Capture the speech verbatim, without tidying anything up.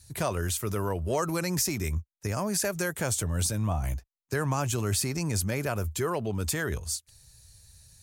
colors for their award-winning seating, they always have their customers in mind. Their modular seating is made out of durable materials